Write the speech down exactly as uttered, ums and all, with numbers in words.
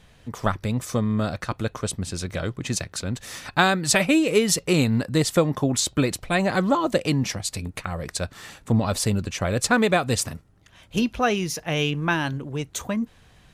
wrapping from uh, a couple of Christmases ago, which is excellent. Um, so he is in this film called Split, playing a rather interesting character from what I've seen of the trailer. Tell me about this then. He plays a man with twenty